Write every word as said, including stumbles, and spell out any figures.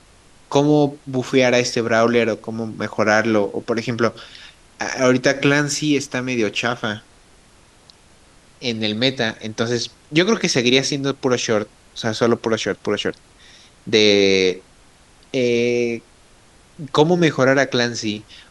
cómo bufear a este brawler o cómo mejorarlo. O por ejemplo, a- ahorita Clancy está medio chafa en el meta. Entonces, yo creo que seguiría siendo puro short. O sea, solo puro short, puro short. De eh, cómo mejorar a Clancy.